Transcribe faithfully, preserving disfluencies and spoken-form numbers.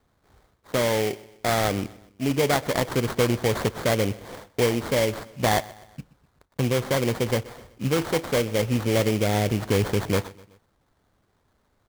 So um, we go back to Exodus thirty-four, six, seven, where he says that, in verse seven, it says that, verse six says that he's loving God, he's gracious,